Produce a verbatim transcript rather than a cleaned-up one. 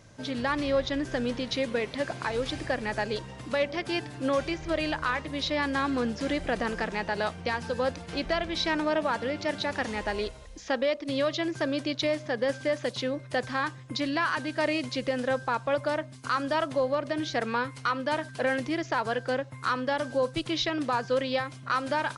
जिल्हा नियोजन समितीची बैठक आयोजित करण्यात आली। बैठकीत नोटीसवरील आठ विषयांना मंजुरी प्रदान करण्यात आलं। त्यासोबत इतर विषयांवर वादळी चर्चा करण्यात आली। सभेत नियोजन समितीचे सदस्य सचिव तथा जिल्हा अधिकारी जितेंद्र पापळकर, आमदार गोवर्धन शर्मा, आमदार रणधीर सावरकर, आमदार गोपीकिशन बाजोरिया, आमदार